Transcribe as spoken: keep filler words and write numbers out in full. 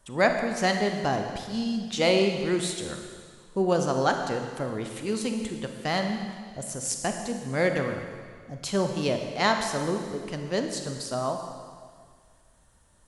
represented by P J Brewster, who was elected for refusing to defend a suspected murderer until he had absolutely convinced himself